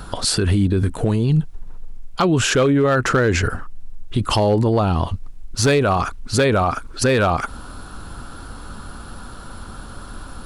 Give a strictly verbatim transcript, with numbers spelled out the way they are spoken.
said he to the queen. "I will show you our treasure." He called aloud, "Zadok, Zadok, Zadok."